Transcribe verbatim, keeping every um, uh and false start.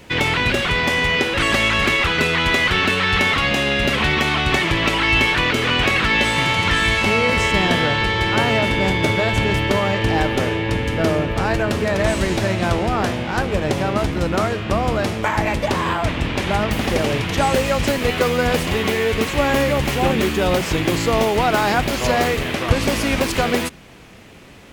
Get everything I want, I'm gonna come up to the North Pole and burn it down. Love, Billy, Jolly old Saint Nicholas, leave here this way. Don't you tell a single soul what I have to say. Christmas Eve is coming.